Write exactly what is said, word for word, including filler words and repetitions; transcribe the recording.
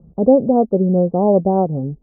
I don't doubt that he knows all about him,